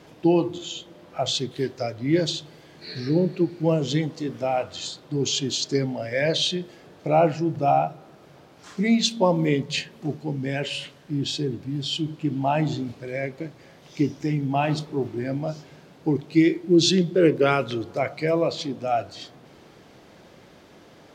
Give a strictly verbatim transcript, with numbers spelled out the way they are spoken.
todas as secretarias, junto com as entidades do Sistema S, para ajudar principalmente o comércio e serviço que mais emprega, que tem mais problema, porque os empregados daquela cidade